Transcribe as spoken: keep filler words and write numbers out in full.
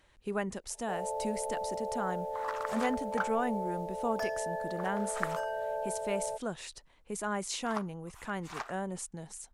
He went upstairs two steps at a time and entered the drawing room before Dixon could announce him, his face flushed, his eyes shining with kindly earnestness.